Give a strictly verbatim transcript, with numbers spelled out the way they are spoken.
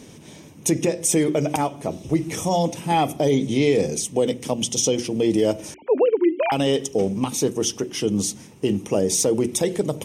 to get to an outcome. We can't have eight years when it comes to social media and it or massive restrictions in place. So we've taken the